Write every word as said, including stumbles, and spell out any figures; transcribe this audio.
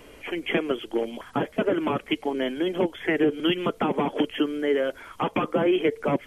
Շուն չեմ զգում, այստեղ էլ մարդիկ ունեն նույն հոգսերը, նույն մտավախությունները, ապագայի հետ կապ